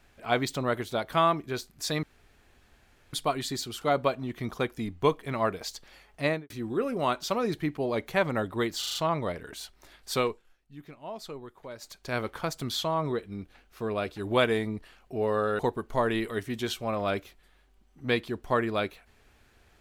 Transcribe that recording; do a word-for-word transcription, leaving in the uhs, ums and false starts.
ivy stone records dot com. Just same spot you see subscribe button, you can click the book an artist. And if you really want, some of these people like Kevin are great songwriters. So you can also request to have a custom song written for like your wedding or corporate party, or if you just want to like make your party like